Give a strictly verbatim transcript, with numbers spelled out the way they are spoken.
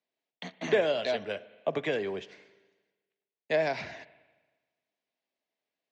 Det er ja. simpelthen. Og bekendt jurist. Ja, ja.